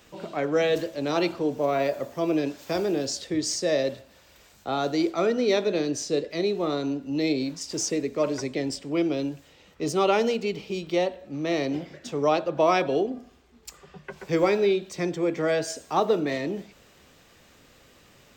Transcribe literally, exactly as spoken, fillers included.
I read an article by a prominent feminist who said, uh, the only evidence that anyone needs to see that God is against women is not only did he get men to write the Bible, who only tend to address other men,